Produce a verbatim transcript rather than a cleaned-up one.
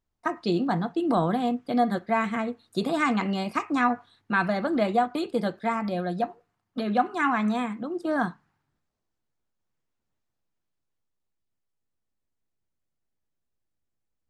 phát triển và nó tiến bộ đó em. Cho nên thực ra hai chỉ thấy hai ngành nghề khác nhau mà về vấn đề giao tiếp thì thực ra đều là giống đều giống nhau à nha, đúng chưa?